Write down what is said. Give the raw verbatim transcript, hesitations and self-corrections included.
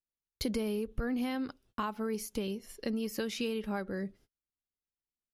Today, Burnham, Avery Staithe, and the associated harbour